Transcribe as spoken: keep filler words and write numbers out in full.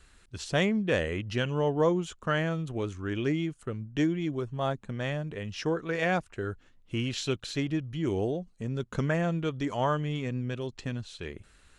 The same day, General Rosecrans was relieved from duty with my command, and shortly after he succeeded Buell in the command of the army in Middle Tennessee.